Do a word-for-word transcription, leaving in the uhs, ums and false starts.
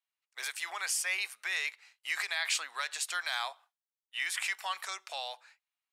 is if you want to save big, you can actually register now, use coupon code Paul,